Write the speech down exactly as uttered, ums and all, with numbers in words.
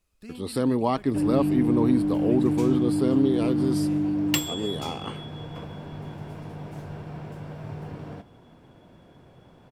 So Sammy Watkins left, even though he's the older version of Sammy. I just, I mean, I...